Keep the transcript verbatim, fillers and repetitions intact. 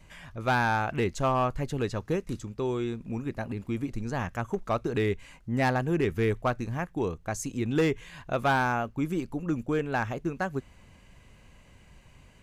Và để cho thay cho lời chào kết thì chúng tôi muốn gửi tặng đến quý vị thính giả ca khúc có tựa đề Nhà là nơi để về qua tiếng hát của ca sĩ Yến Lê. Và quý vị cũng đừng quên là hãy tương tác với